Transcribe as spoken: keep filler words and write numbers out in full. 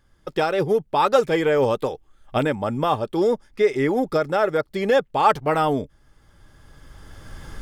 ત્યારે હું પાગલ થઈ રહ્યો હતો અને મનમાં હતું કે એવું કરનાર વ્યક્તિને પાઠ ભણાવું.